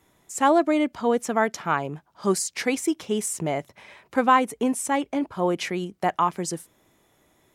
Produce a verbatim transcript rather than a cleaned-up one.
Celebrated Poets of Our Time, host Tracy K. Smith, provides insight and poetry that offers a